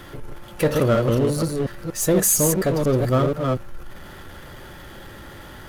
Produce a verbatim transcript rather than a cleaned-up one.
quatre-vingt-onze, cinq cent quatre-vingt-un.